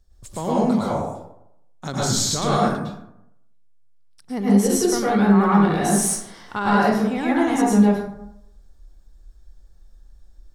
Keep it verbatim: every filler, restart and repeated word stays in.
Phone call. I'm, I'm stunned. stunned. And, and this, this is from Anonymous. Uh, if a parent has enough